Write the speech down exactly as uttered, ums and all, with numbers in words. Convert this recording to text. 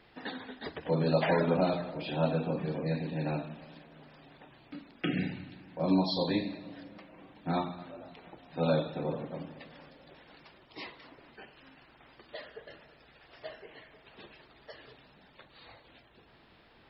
قبل قولها وشهادتها في رؤية الهلال. وأما الصبي ها فلا يعتبر بقلب.